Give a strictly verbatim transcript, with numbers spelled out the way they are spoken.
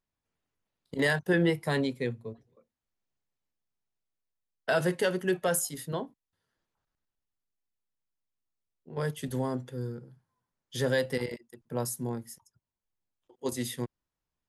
Il est un peu mécanique, quoi. Avec, avec le passif, non? Ouais, tu dois un peu gérer tes, tes placements, et cetera. Position.